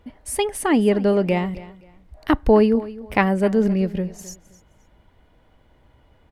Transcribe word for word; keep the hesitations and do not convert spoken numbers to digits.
sem sair do lugar. Apoio Casa dos Livros.